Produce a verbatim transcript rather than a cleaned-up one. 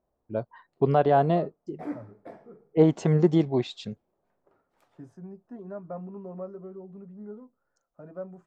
Bunlar yani eğitimli değil bu iş için. Kesinlikle inan ben bunun normalde böyle olduğunu bilmiyordum. Hani ben bu